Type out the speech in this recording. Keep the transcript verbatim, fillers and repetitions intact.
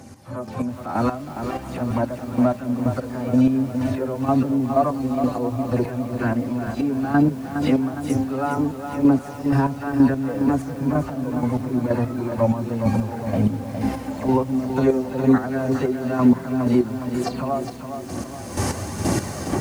Ta'ala yang pada kesempatan berkah ini di Ramadan Mubarak ini Allah berikan kita iman, nikmat Islam, nikmat kesehatan dan nikmat kesempatan untuk beribadah di Ramadan yang berkah ini. Allahumma shalli wa sallim ala sayyidina Muhammadin.